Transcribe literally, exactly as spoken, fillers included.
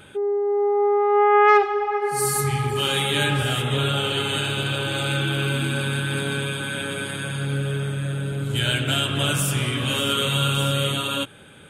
Yanama Siva.